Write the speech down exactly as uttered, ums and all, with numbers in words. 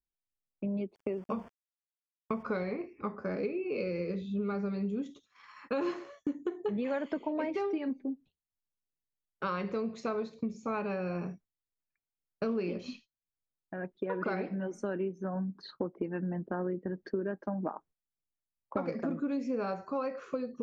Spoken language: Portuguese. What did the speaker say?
em minha defesa. Ok, ok, é mais ou menos justo. E agora estou com mais então, tempo. Ah, então gostavas de começar a, a ler? Aqui a abrir okay. os meus horizontes relativamente à literatura, então vá. Conta. Ok, por curiosidade, qual é que foi o